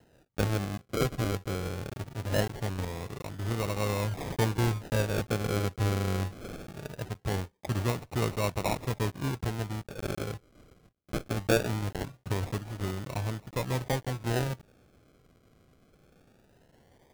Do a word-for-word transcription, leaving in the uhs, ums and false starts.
Valgt han, om det hedder allerede, Volvo, altså på kollisionskørsler og beramser på øde penge lige på servicesiden, og han kan godt nok godt godt våge.